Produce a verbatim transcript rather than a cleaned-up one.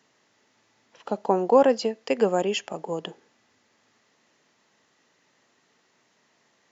в каком городе ты говоришь погоду